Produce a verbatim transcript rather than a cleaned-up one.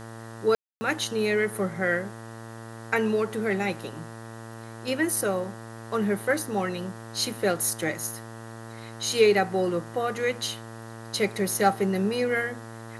was much nearer for her and more to her liking. Even so, on her first morning, she felt stressed. She ate a bowl of porridge, checked herself in the mirror,